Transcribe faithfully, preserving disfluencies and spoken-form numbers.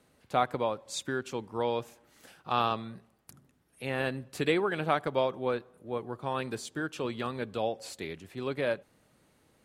talk about spiritual growth. Um, and today we're going to talk about what, what we're calling the spiritual young adult stage. If you look at